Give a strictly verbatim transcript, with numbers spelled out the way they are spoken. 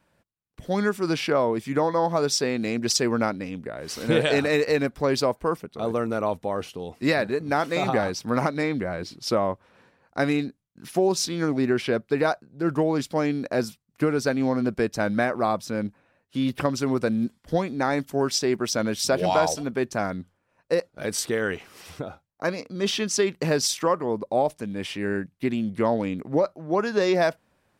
Pointer for the show. If you don't know how to say a name, just say we're not named guys. And, yeah. it, and, and, and it plays off perfectly. I learned that off Barstool. Yeah, not named guys. We're not named guys. So, I mean, full senior leadership. They got their goalie's playing as good as anyone in the Big Ten. Matt Robson. He comes in with a point nine four save percentage, second wow. best in the Big Ten. It, That's scary. I mean, Michigan State has struggled often this year getting going. What what do they have?